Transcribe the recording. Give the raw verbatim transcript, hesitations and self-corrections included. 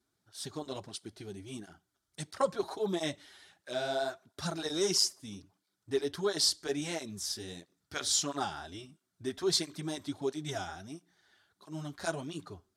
secondo la prospettiva divina. È proprio come eh, parleresti delle tue esperienze personali, dei tuoi sentimenti quotidiani con un caro amico.